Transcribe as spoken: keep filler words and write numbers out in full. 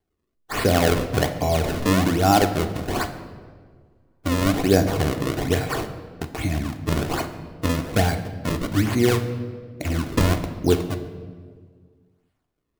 Self-record in the article. Yes, yes, you can do it. In fact, it's easier and with